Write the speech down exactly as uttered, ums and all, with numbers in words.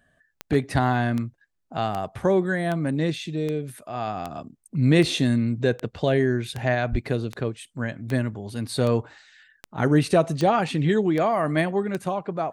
big time uh, program, initiative, uh, mission that the players have because of Coach Brent Venables. And so I reached out to Josh, and here we are, man. We're going to talk about